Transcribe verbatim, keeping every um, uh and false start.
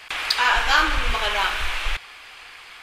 Aagam ng mga